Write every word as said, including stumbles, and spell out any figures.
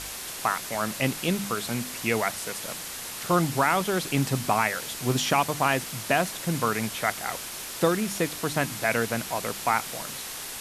platform and in-person P O S system. Turn browsers into buyers with Shopify's best converting checkout, thirty-six percent better than other platforms.